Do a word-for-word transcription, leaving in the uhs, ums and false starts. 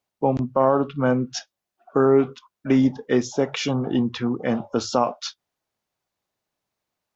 Bombardment would lead a section into an assault.